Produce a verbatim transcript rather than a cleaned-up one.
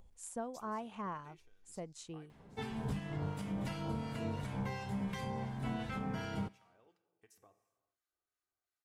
So I have, said she. Child, it's about